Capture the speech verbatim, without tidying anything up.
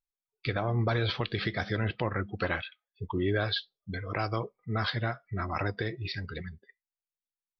Quedaban varias fortificaciones por recuperar, incluidas Belorado, Nájera, Navarrete y San Clemente.